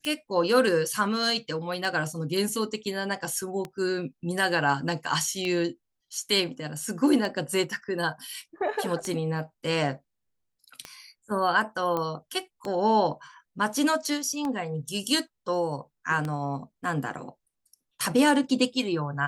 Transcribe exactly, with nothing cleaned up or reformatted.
結構夜寒いって思いながら、その幻想的ななんかスモーク見ながら、なんか足湯してみたいな、すごいなんか贅沢な気持ちになって、そう、あと、結構、街の中心街にギュギュッと、あの、なんだろう、食べ歩きできるような